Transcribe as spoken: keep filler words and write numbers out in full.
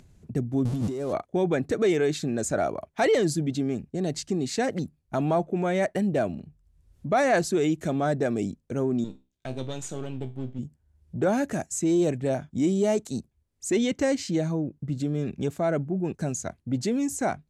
dabbobi da yawa kuma ban taɓa yin rashin nasara ba. Har yanzu bijimin yana cikin nishaɗi amma kuma ya ɗan damu. Baya so ya yi kama da mai rauni a gaban sauran dabbobi. Don haka sai ya yarda ya yi yaƙi. Sai ya tashi ya hau bijimin ya fara bugun kansa. Bijiminsa